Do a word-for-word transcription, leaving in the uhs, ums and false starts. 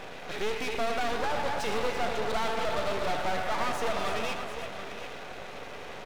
बेटी पैदा हो जाए तो चेहरे का जुगराफिया बदल जाता है। कहां से हम मंगनी